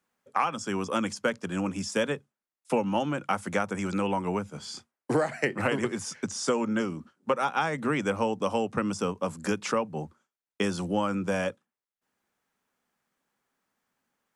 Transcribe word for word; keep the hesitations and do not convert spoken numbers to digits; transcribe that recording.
honestly, it was unexpected. And when he said it, for a moment, I forgot that he was no longer with us. Right. Right. It's it's so new. But I, I agree that whole the whole premise of, of Good Trouble is one that